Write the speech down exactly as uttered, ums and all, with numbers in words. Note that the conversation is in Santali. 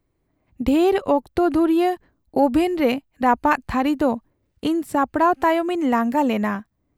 ᱰᱷᱮᱨ ᱚᱠᱛᱚ ᱫᱷᱩᱨᱤᱭᱟᱹ ᱳᱵᱷᱮᱱ ᱨᱮ ᱨᱟᱯᱟᱜ ᱛᱷᱟᱹᱨᱤ ᱫᱚ ᱤᱧ ᱥᱟᱯᱲᱟᱣ ᱛᱟᱭᱚᱢᱤᱧ ᱞᱟᱸᱜᱟ ᱞᱮᱱᱟ ᱾